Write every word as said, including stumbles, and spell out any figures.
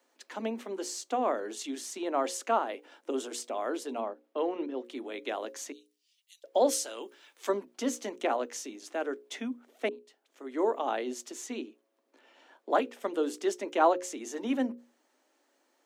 coming from the stars you see in our sky. Those are stars in our own Milky Way galaxy. And also from distant galaxies that are too faint for your eyes to see. Light from those distant galaxies and even